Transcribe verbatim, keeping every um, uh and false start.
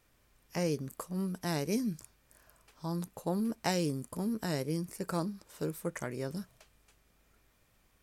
Einkom Ærin. Han kom, einkom Ærin til kan for å fortelle det.